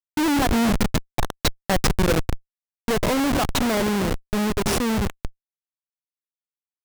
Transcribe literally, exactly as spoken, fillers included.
You've only got to know me and you will soon